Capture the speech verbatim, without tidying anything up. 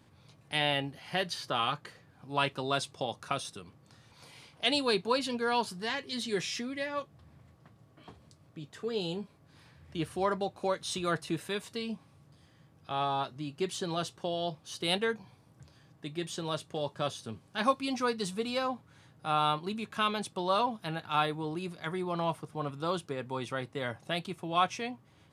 and headstock like a Les Paul Custom. Anyway, boys and girls, that is your shootout between the Affordable Court C R two fifty, uh, the Gibson Les Paul Standard, the Gibson Les Paul Custom. I hope you enjoyed this video. Um, leave your comments below, and I will leave everyone off with one of those bad boys right there. Thank you for watching,